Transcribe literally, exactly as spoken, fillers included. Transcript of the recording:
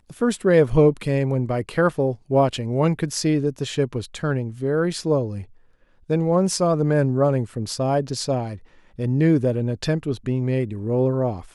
The first ray of hope came when, by careful watching, one could see that the ship was turning very slowly. Then one saw the men running from side to side and knew that an attempt was being made to roll her off.